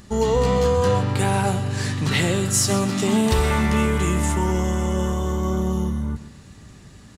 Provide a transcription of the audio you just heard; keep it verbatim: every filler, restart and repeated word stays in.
Woke out and had something beautiful.